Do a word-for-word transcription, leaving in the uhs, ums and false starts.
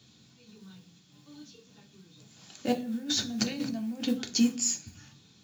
я люблю смотреть на море птиц